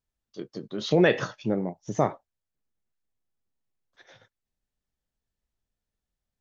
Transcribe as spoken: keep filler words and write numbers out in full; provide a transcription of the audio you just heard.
de, de- de son être, finalement. C'est ça.